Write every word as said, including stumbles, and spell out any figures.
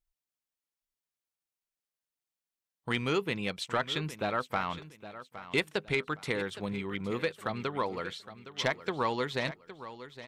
Remove any obstructions that are found. If the paper tears when you remove it from the rollers, check the rollers and